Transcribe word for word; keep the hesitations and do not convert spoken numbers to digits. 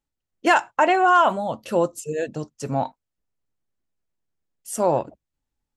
いや、あれはもう共通、どっちも。そう。